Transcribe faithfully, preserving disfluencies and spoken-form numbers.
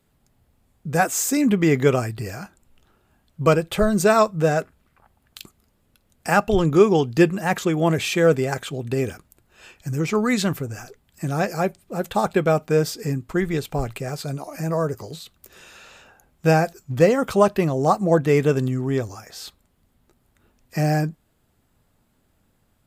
That seemed to be a good idea, but it turns out that Apple and Google didn't actually want to share the actual data. And there's a reason for that. And I, I've, I've talked about this in previous podcasts and, and articles, that they are collecting a lot more data than you realize. And